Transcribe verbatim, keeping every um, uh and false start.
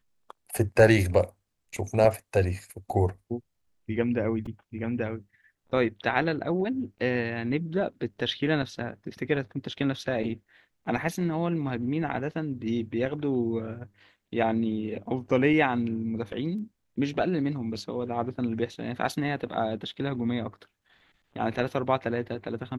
في التاريخ بقى، شفناها في التاريخ في الكورة. أوه، دي جامدة أوي، دي دي جامدة أوي. طيب تعالى الأول آه نبدأ بالتشكيلة نفسها. تفتكر هتكون التشكيلة نفسها إيه؟ أنا حاسس إن هو المهاجمين عادة بي بياخدوا آه يعني أفضلية عن المدافعين. مش بقلل منهم، بس هو ده عادة اللي بيحصل. يعني حاسس إن هي هتبقى تشكيلة هجومية أكتر. يعني تلاتة أربعة تلاتة، تلاتة